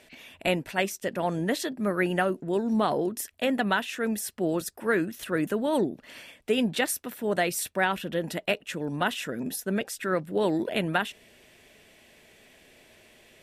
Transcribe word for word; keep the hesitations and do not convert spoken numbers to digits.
and placed it on knitted merino wool moulds, and the mushroom spores grew through the wool. Then, just before they sprouted into actual mushrooms, the mixture of wool and mushroom